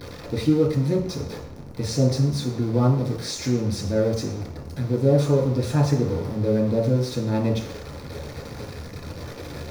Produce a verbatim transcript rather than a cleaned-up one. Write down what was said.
If he were convicted, his sentence would be one of extreme severity, and were therefore indefatigable in their endeavours to manage